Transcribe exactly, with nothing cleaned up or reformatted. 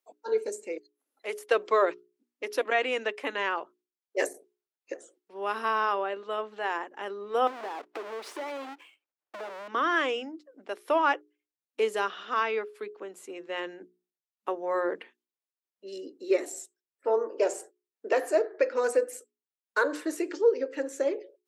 Manifestation. It's the birth. It's already in the canal. Yes. Yes. Wow, I love that. I love that. But you're saying the mind, the thought, is a higher frequency than a word. Y- yes. From yes, that's it, because it's unphysical, you can say.